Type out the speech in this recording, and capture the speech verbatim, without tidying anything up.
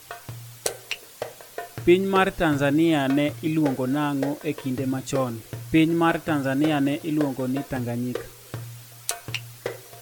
Piny mar Tanzania ne iluongo nang'o e kinde machon? Piny mar Tanzania ne iluongo ni Tanganyika.